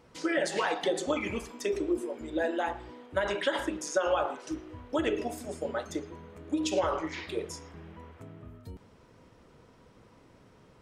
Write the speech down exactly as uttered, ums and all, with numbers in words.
Experience why I get, what you know to take away from me, like like now the graphic design what they do, when they put food for my table, which one do you get?